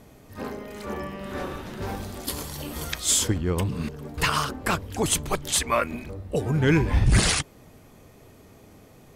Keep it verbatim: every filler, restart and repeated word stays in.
수염 다 깎고 싶었지만 오늘